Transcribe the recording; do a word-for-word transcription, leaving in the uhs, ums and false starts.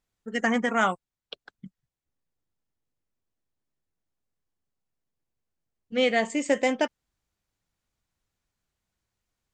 porque estás enterrado. Mira, sí, setenta.